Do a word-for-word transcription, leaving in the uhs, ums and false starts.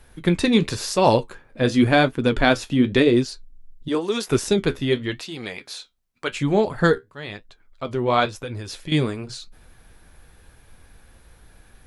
If you continue to sulk, as you have for the past few days, you'll lose the sympathy of your teammates, but you won't hurt Grant otherwise than his feelings.